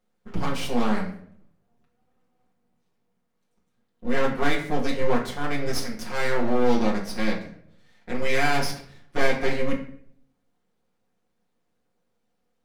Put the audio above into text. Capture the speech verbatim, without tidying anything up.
punchline. We are grateful that you are turning this entire world on its head. And we ask that, that you would